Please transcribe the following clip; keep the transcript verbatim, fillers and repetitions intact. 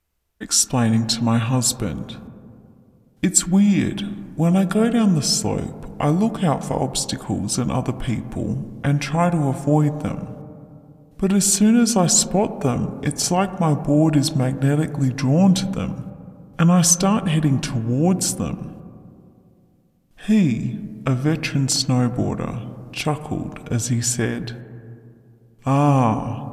explaining to my husband. It's weird. When I go down the slope, I look out for obstacles and other people and try to avoid them. But as soon as I spot them, it's like my board is magnetically drawn to them, and I start heading towards them. He, a veteran snowboarder, chuckled as he said, "Ah,